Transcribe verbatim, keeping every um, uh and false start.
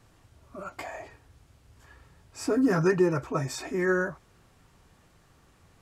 Okay. So yeah, they did a place here.